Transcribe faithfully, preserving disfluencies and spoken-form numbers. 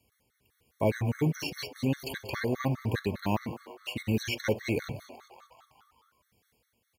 Bei den Olympischen Spielen tritt Taiwan unter dem Namen „Chinesische Taipei“ an.